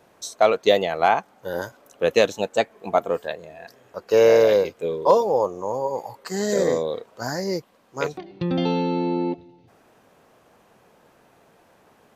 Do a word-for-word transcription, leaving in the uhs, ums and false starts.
kalau dia nyala, nah. berarti harus ngecek empat rodanya. Oke. Okay. Nah, gitu. Oh no, oke. Okay. Baik, mantap.